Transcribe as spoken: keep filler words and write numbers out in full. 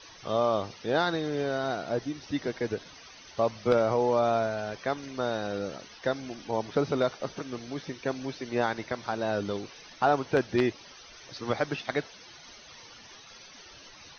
اه يعني قديم سيكا كده. طب هو كم كم هو مسلسل اكتر من موسم؟ كم موسم يعني؟ كم حلقة؟ لو حلقة مدتها قد ايه؟ بس ما بحبش حاجات.